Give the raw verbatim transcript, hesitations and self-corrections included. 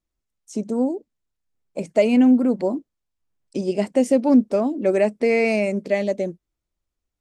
Si tú estás en un grupo y llegaste a ese punto, lograste entrar en la